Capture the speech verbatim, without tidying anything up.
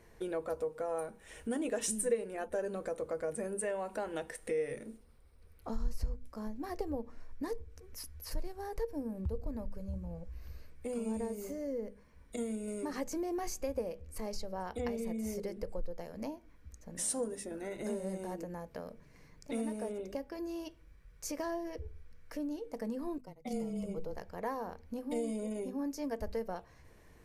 いいのかとか、何が失礼に当たるのかとかが全然分かんなくて、うん、ああそっか。まあでもなそれは多分どこの国も変わらず、えーえーまあ、初めましてで最初は挨拶するってことだよね、えー、そのそうですよね、えー、パートナーと。でもなんか逆に違う国だから日本から来たってことだから、日本、えー、日本人が例えば